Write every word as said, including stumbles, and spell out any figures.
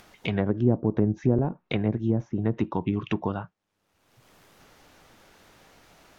Energia potentziala energia zinetiko bihurtuko da.